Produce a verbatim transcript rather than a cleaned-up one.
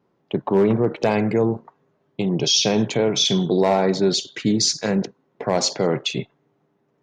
The green rectangle in the center symbolizes peace and prosperity.